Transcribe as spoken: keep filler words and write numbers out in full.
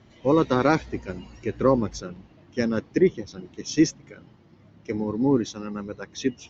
Όλα ταράχτηκαν και τρόμαξαν και ανατρίχιασαν και σύστηκαν και μουρμούρισαν αναμεταξύ τους